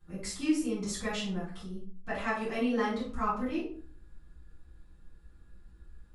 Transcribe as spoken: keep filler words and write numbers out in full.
Excuse the indiscretion, Marquis, but have you any landed property?